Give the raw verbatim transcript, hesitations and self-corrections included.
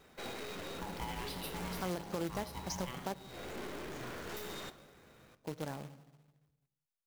En l'actualitat està ocupat cultural.